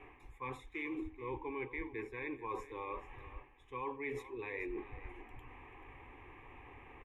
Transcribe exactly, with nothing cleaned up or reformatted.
First steam locomotive design was the Stourbridge line.